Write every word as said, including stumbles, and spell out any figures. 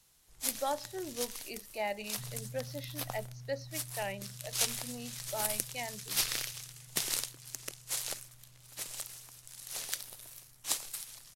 The Gospel book is carried in procession at specific times, accompanied by candles.